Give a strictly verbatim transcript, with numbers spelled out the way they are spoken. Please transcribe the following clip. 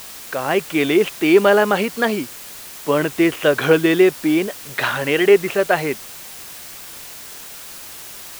काय केलेस ते मला माहित नाही, पण ते चघळलेले पेन घाणेरडे दिसत आहेत.